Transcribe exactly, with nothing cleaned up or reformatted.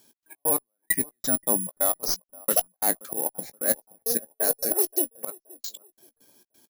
However, recitations of bios revert back to offer excessive classic purpose.